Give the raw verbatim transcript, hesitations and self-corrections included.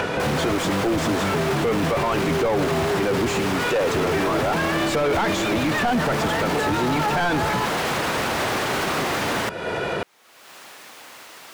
sort of supporters from behind the goal, you know, wishing you dead or anything like that. So actually, you can practice penalties and you can